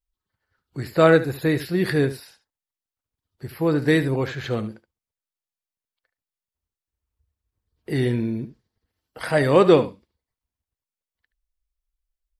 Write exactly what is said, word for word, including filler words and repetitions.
We started to say Slichos before the days of Rosh Hashanah. In Chayei Adam,